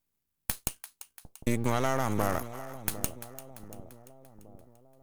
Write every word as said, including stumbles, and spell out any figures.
Igun alárànbarà.